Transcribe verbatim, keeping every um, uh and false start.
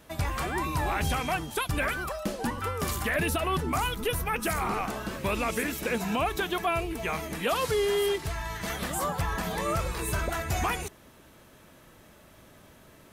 Ancaman sapnek. Geri salut Malkis Maja. Berlapis teh maja Jepang yang yummy.